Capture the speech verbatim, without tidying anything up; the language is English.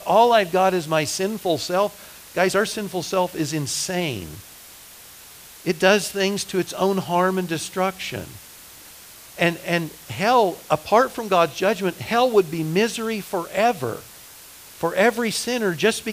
all I've got is my sinful self. Guys, our sinful self is insane. It does things to its own harm and destruction. And, and hell, apart from God's judgment, hell would be misery forever for every sinner just because